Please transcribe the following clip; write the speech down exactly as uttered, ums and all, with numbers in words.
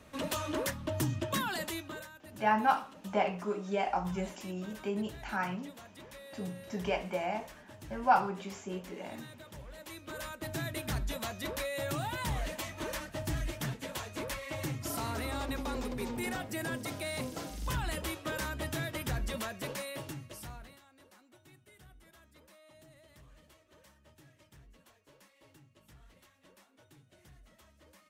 They are not that good yet, obviously. They need time to, to get there. Then what would you say to them?